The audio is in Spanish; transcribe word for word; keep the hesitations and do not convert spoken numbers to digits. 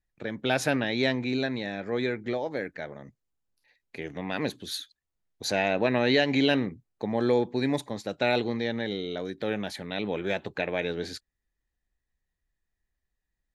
reemplazan a Ian Gillan y a Roger Glover, cabrón. Que no mames, pues, o sea, bueno, Ian Gillan, como lo pudimos constatar algún día en el Auditorio Nacional, volvió a tocar varias veces